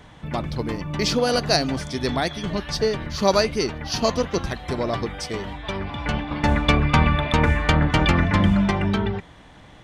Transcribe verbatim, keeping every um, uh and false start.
মাধ্যমে এসব এলাকায় মসজিদে মাইকিং হচ্ছে, সবাইকে সতর্ক থাকতে বলা হচ্ছে।